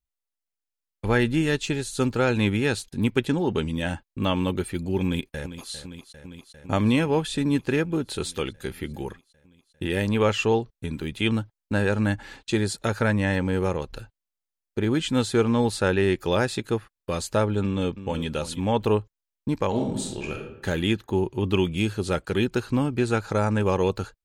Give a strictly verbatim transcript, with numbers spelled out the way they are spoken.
Войди я через центральный въезд, не потянуло бы меня на многофигурный эпос. А мне вовсе не требуется столько фигур. Я не вошел интуитивно, наверное, через охраняемые ворота. Привычно свернул с аллеи классиков, поставленную по недосмотру, не по умыслу же, калитку в других закрытых, но без охраны воротах,